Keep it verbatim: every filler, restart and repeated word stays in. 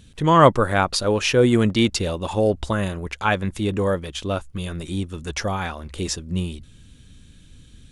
Tomorrow, perhaps, I will show you in detail the whole plan which Ivan Feodorovitch left me on the eve of the trial in case of need.